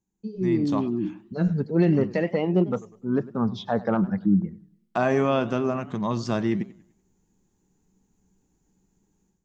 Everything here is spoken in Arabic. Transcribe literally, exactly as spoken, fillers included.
اتنين صح. في ناس بتقول ان مم. التالت هينزل، بس لسه ما فيش حاجه كلام اكيد يعني. ايوه ده اللي انا كان قصدي عليه.